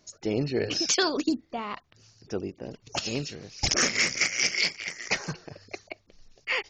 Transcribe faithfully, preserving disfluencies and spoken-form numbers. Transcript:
It's dangerous. Delete that. Delete that. It's dangerous.